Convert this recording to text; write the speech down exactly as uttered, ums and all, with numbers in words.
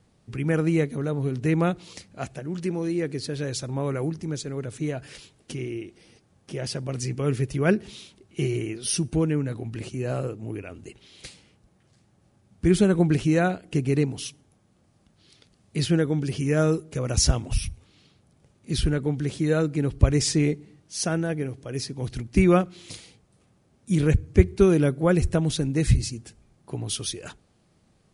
El primer día que hablamos del tema, hasta el último día que se haya desarmado la última escenografía que, que haya participado del festival, eh, supone una complejidad muy grande. Pero es una complejidad que queremos, es una complejidad que abrazamos, es una complejidad que nos parece sana, que nos parece constructiva y respecto de la cual estamos en déficit como sociedad.